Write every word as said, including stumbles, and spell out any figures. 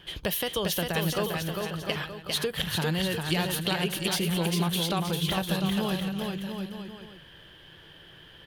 Bij Vettel is dat uiteindelijk ook, ook, ook ja, ja, stuk gegaan. En het, ja, het verklaar, ik, ik zie bijvoorbeeld Max Verstappen, die gaat daar nooit... nooit, nooit, nooit.